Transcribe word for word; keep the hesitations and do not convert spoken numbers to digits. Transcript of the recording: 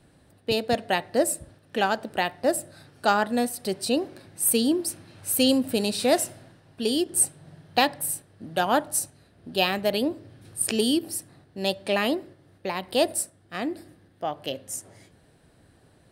paper practice, cloth practice, corner stitching, seams, seam finishes, pleats, tucks, dots, gathering, sleeves, neckline, plackets and pockets.